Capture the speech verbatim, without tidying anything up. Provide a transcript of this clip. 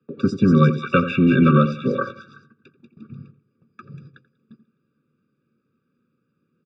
to stimulate production in the reservoir.